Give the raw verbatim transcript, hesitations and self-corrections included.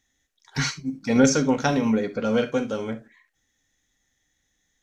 Que no estoy con Hani, hombre, pero a ver, cuéntame.